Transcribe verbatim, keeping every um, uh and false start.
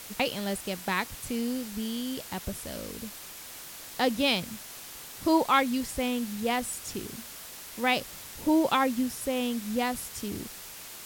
Right, and let's get back to the episode. Again, who are you saying yes to? Right? Who are you saying yes to?